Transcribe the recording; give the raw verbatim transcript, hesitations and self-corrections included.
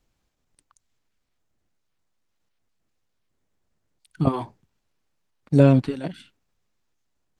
اه. لا، ما تقلقش.